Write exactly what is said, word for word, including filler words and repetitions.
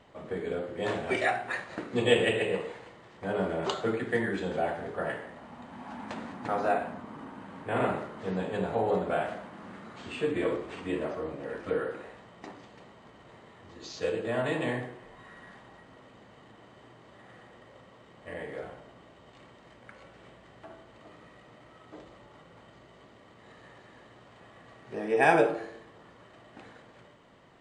I'll pick it up again. Huh? Yeah. No, no, no. Hook your fingers in the back of the crank. How's that? No, no. In the in the hole in the back. You should be able to be enough room there to clear it. Just set it down in there. There you go. There you have it.